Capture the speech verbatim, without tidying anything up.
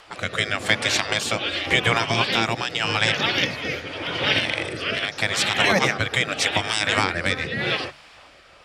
Qui in effetti ci ha messo più di una volta Romagnoli e anche rischiato qualcosa, per cui non ci può mai arrivare, vedi?